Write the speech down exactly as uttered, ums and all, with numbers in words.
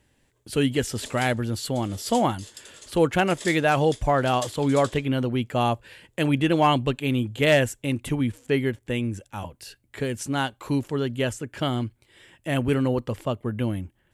so you get subscribers and so on and so on. So we're trying to figure that whole part out. So we are taking another week off, and we didn't want to book any guests until we figured things out. Cause it's not cool for the guests to come and we don't know what the fuck we're doing.